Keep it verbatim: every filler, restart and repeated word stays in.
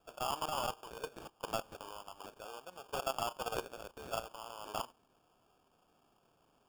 காமனாக நம்மளுக்கு அது வந்து மற்றெல்லாம் நாற்பது வயது அதிகமாக வரலாம்.